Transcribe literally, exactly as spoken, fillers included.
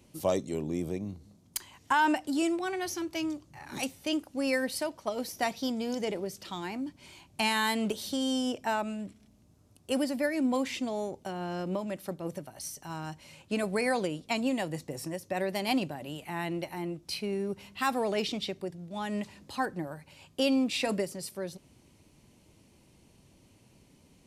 fight you're leaving? Um, you want to know something? I think we're so close that he knew that it was time, and he. Um, It was a very emotional uh, moment for both of us. Uh, you know, rarely, and you know this business better than anybody, and, and to have a relationship with one partner in show business for as